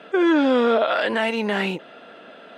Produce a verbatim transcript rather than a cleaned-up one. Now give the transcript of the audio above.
Nighty night.